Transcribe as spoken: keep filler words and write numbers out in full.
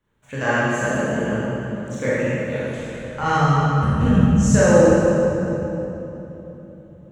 After that, it's uh, you know, it's very um, so